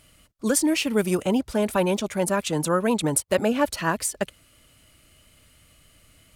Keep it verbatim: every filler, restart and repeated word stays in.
Listeners should review any planned financial transactions or arrangements that may have tax,